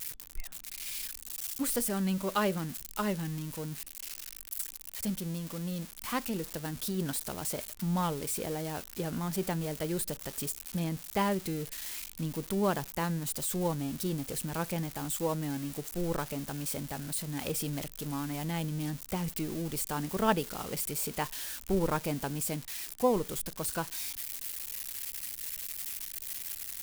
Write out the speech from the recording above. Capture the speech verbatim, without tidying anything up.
Musta se on niinku aivan, aivan niinku, jotenkin niinku niin häkellyttävän kiinnostava se malli siellä. Ja, ja mä oon sitä mieltä just, että siis meidän täytyy niinku tuoda tämmöistä Suomeen kiinni, että jos me rakennetaan Suomea niinku puurakentamisen tämmöisenä esimerkkimaana ja näin, niin meidän täytyy uudistaa niinku radikaalisti sitä puurakentamisen koulutusta, koska